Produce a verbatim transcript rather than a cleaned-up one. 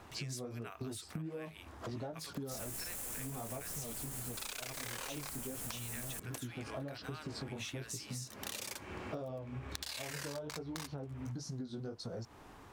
beziehungsweise das früher, also ganz früher als junger Erwachsener, als Jugendlicher, alles gegessen, wirklich das Allerschlechteste vom Schlechtesten. Ähm, aber mittlerweile versuche ich halt ein bisschen gesünder zu essen.